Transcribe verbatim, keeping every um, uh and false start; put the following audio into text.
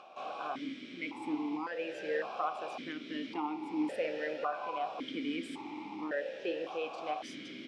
Um, makes it a lot easier process without the dogs in the same room barking at the kitties or being caged next